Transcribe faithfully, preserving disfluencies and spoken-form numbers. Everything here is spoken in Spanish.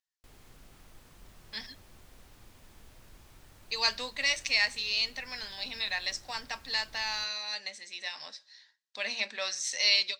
Ujú. Igual tú crees que así en términos muy generales, ¿cuánta plata necesitamos? Por ejemplo, s- eh, yo